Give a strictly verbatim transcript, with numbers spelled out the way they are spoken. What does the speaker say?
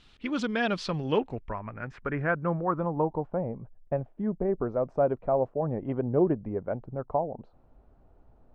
He was a man of some local prominence, but he had no more than a local fame, and few papers outside of California even noted the event in their columns.